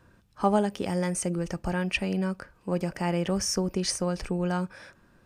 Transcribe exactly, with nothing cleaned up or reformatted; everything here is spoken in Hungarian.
Ha valaki ellenszegült a parancsainak, vagy akár egy rossz szót is szólt róla,